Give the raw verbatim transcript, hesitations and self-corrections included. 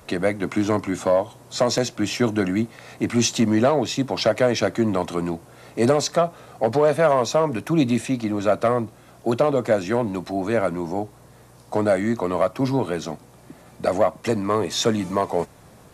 Québec de plus en plus fort, sans cesse plus sûr de lui et plus stimulant aussi pour chacun et chacune d'entre nous. Et dans ce cas, on pourrait faire ensemble de tous les défis qui nous attendent autant d'occasions de nous prouver à nouveau qu'on a eu, qu'on aura toujours raison, d'avoir pleinement et solidement confiance.